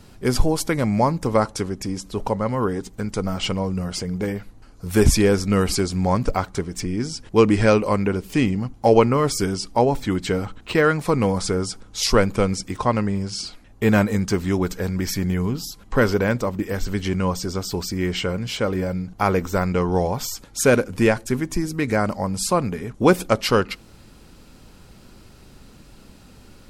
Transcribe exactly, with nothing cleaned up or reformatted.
is hosting a month of activities to commemorate International Nursing Day. This year's Nurses Month activities will be held under the theme, Our Nurses, Our Future, Caring for Nurses Strengthens Economies. In an interview with N B C News, President of the S V G Nurses Association, Shelly-Ann Alexander Ross, said the activities began on Sunday with a church